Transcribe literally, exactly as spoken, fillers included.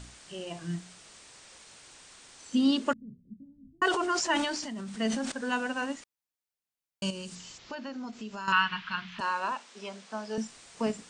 Eh, sí, por algunos años en empresas, pero la verdad es que eh, pues desmotivada, cansada, y entonces pues